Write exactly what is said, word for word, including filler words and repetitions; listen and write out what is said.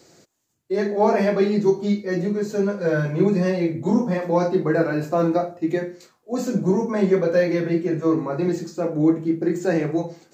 एक और है भाई जो कि एजुकेशन न्यूज है, एक ग्रुप है बहुत ही बड़ा राजस्थान का, ठीक है। उस ग्रुप में ये बताया गया भाई कि जो माध्यमिक शिक्षा बोर्ड की परीक्षा है वो